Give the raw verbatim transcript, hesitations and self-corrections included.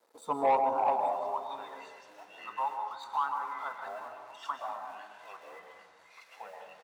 For more than eighty-four years, the vault was finally opened in twenty